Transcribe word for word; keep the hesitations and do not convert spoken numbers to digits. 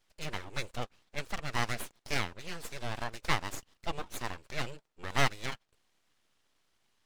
en aumento enfermedades que habían sido erradicadas como sarampión, malaria,